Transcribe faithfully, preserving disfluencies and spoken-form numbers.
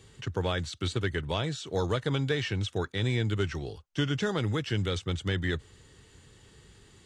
to provide specific advice or recommendations for any individual. To determine which investments may be